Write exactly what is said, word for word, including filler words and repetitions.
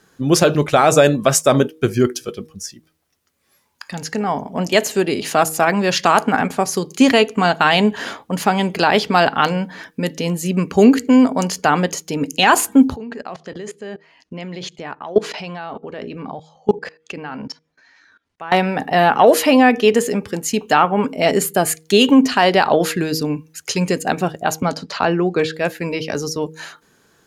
Muss halt nur klar sein, was damit bewirkt wird im Prinzip. Ganz genau. Und jetzt würde ich fast sagen, wir starten einfach so direkt mal rein und fangen gleich mal an mit den sieben Punkten und damit dem ersten Punkt auf der Liste, nämlich der Aufhänger oder eben auch Hook genannt. Beim äh, Aufhänger geht es im Prinzip darum, er ist das Gegenteil der Auflösung. Das klingt jetzt einfach erstmal total logisch, gell, finde ich. Also so